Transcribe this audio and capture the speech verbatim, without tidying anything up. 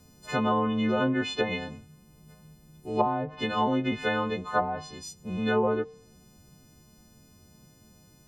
Come, you understand. Life can only be found in crisis. No other